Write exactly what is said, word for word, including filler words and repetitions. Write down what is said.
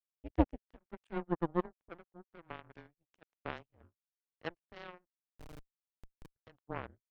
He took his temperature with a little clinical thermometer he kept by him and found it was